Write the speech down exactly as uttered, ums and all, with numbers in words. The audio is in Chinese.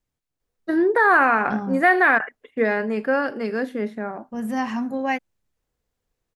真的啊你嗯，在哪儿学？哪个哪个学校？我在韩国外。